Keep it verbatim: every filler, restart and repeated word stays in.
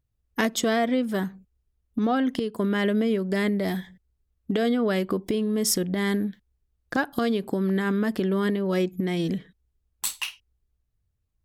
Achua river mol ki i kumalo me Uganda donyo wa i kupiny me Sudan ka onyo i kom nam ma kilwongo ni White Nile.